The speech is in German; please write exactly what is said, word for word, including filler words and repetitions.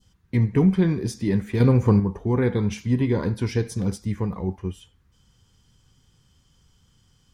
Im Dunkeln ist die Entfernung von Motorrädern schwieriger einzuschätzen als die von Autos.